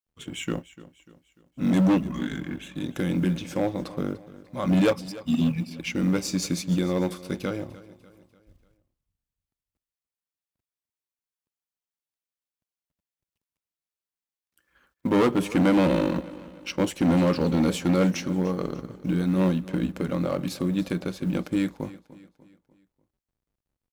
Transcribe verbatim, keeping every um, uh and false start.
C'est sûr. Mais bon, euh, c'est quand même une belle différence entre. euh, bon, un milliard, c'est ce qui- c'est- je sais même pas si c'est ce qu'il gagnera dans toute sa carrière. Bah ouais, parce que même en. Je pense que même un joueur de national, tu vois, euh, de N un, il peut, il peut aller en Arabie Saoudite et être assez bien payé, quoi.